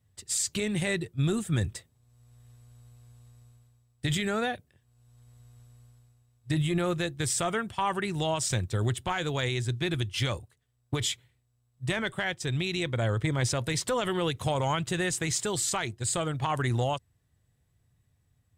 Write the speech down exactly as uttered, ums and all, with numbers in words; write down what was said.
skinhead movement. Did you know that? Did you know that the Southern Poverty Law Center, which, by the way, is a bit of a joke, which Democrats and media, but I repeat myself, they still haven't really caught on to this. They still cite the Southern Poverty Law